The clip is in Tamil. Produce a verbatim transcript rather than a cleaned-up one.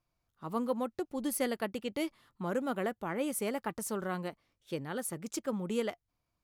அவங்க மட்டும் புது சேலை கட்டிக்கிட்டு மருமகள பழைய சேலை கட்ட சொல்றாங்க, என்னால சகிச்சுக்க முடியல.